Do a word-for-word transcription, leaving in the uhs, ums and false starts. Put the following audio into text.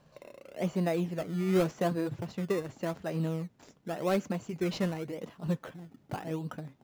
as in like if like you yourself you frustrated yourself like you know like why is my situation like that I wanna cry but I won't cry